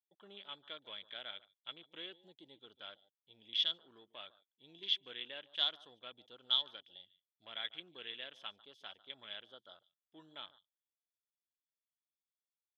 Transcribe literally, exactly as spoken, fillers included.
कोंकणी आमकां गोंयकाराक आमी प्रयत्न कितें करतात इंग्लिशान उलोवपाक इंग्लीश बरयल्यार चार चौगां भितर नांव जातलें मराठीन बरयल्यार सामकें सारकें म्हळ्यार जाता पूण ना